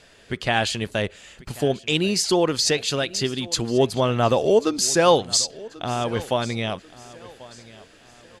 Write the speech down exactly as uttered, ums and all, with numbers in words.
Precaution if they perform any sort of sexual activity towards one another or themselves, uh, we're finding out.